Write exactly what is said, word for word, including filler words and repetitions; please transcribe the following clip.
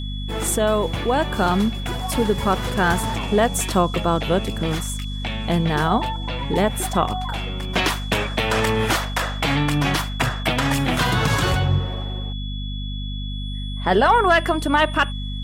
So, welcome to the podcast Let's Talk About Verticals. And now, let's talk. Hello and welcome to my podcast.